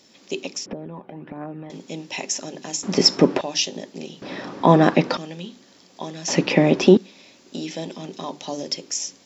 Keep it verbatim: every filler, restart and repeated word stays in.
The external environment impacts on us disproportionately, on our economy, on our security, even on our politics.